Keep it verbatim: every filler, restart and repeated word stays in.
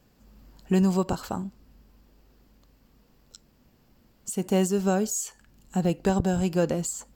Le nouveau parfum. C'était The Voice avec Burberry Goddess.